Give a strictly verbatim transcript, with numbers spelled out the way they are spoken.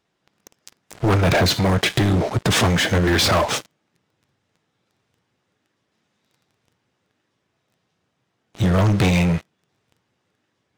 one that has more to do with the function of yourself. Your own being